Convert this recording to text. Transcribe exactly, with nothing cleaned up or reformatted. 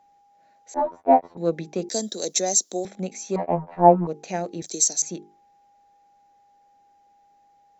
Some steps will be taken to address both next year and time will tell if they succeed.